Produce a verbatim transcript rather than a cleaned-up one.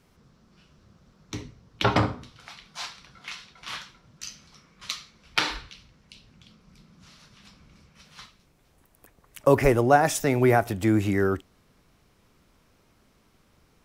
Okay, the last thing we have to do here